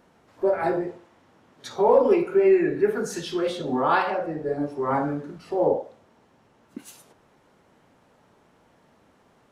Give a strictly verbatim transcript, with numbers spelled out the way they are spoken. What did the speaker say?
But I've totally created a different situation where I have the advantage, where I'm in control.